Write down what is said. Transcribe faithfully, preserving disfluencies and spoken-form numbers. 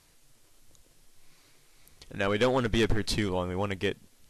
Now we don't want to be up here too long. We want to get